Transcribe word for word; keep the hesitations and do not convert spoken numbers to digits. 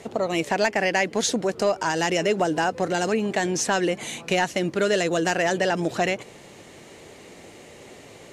Por organizar la carrera y por supuesto al área de igualdad por la labor incansable que hace en pro de la igualdad real de las mujeres.